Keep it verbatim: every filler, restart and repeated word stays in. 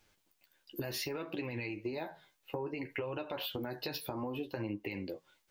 La seva primera idea fou d'incloure personatges famosos de Nintendo.